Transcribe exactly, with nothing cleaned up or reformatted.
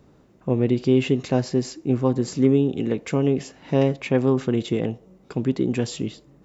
our mediation classes involve the slimming electronics hair travel furniture and computer industries